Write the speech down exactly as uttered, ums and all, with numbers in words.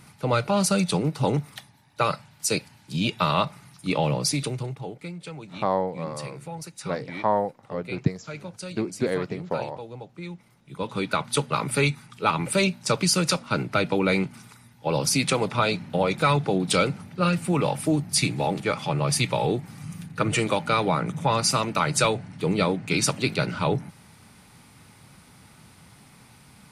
同埋巴西總統達席爾瓦，而俄羅斯總統普京將會以遠程方式參與。普京係國際刑事法院逮捕嘅目標。如果佢踏足南非，南非就必須執行逮捕令。俄羅斯將會派外交部長拉夫羅夫前往約翰內斯堡。金磚國家橫跨三大洲，擁有幾十億人口。